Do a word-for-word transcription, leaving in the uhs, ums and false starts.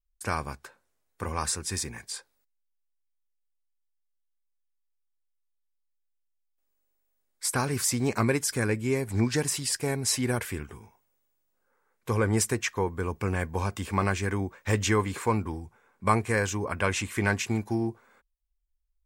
Stávat, prohlásil cizinec. Stáli v síni americké legie v newjerseyském Cedar Fieldu. Tohle městečko bylo plné bohatých manažerů hedžových fondů, bankéřů a dalších finančníků,